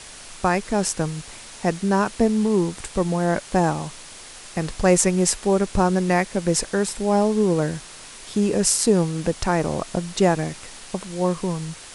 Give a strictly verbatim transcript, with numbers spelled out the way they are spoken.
by custom, had not been moved from where it fell, and placing his foot upon the neck of his erstwhile ruler, he assumed the title of Jeddak of Warhun.